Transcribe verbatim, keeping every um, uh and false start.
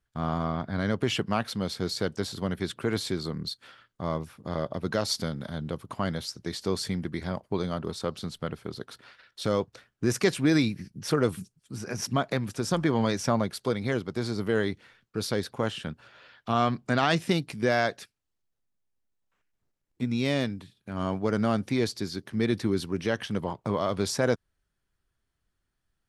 Uh, and I know Bishop Maximus has said this is one of his criticisms of uh, of Augustine and of Aquinas, that they still seem to be holding on to a substance metaphysics. So this gets really sort of, it's my, and to some people it might sound like splitting hairs, but this is a very precise question. Um, and I think that in the end, uh, what a non-theist is committed to is rejection of a, of a set of